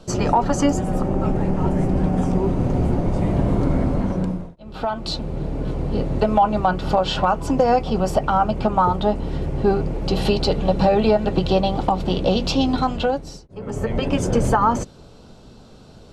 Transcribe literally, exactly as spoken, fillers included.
The offices in front, the monument for Schwarzenberg. He was the army commander who defeated Napoleon at the beginning of the eighteen hundreds. It was the biggest disaster.